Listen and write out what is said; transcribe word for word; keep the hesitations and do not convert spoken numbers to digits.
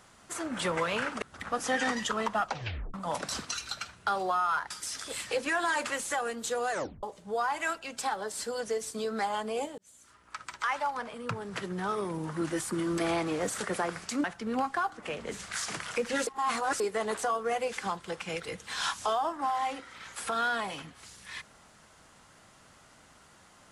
Enjoy? What's there to enjoy about Gold? A lot. If your life is so enjoyable, why don't you tell us who this new man is? I don't want anyone to know who this new man is because I do have to be more complicated. If you're happy, then it's already complicated. All right, fine.